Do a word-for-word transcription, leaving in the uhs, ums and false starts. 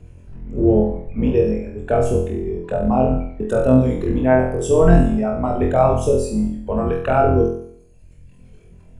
Hubo miles de, de casos que, que armaron tratando de incriminar a las personas y armarle causas y ponerles cargos.